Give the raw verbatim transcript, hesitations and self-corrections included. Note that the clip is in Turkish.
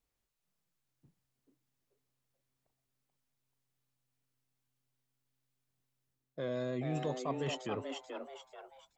Ee, yüz doksan beş diyorum.